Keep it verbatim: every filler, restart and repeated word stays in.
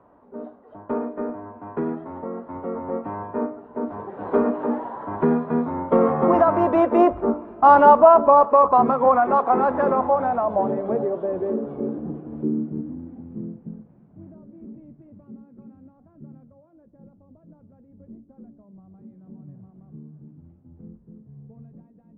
With a beep, beep, beep, and a bop, bop, bop, I'm gonna knock on a telephone in the morning with you, baby.